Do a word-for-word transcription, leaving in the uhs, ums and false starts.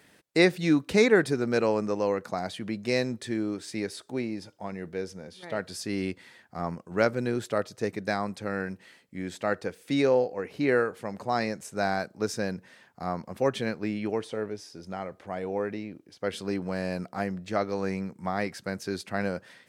If you cater to the middle and the lower class, you begin to see a squeeze on your business. You right. start to see um, revenue start to take a downturn. You start to feel or hear from clients that, listen, um, unfortunately, your service is not a priority, especially when I'm juggling my expenses, trying to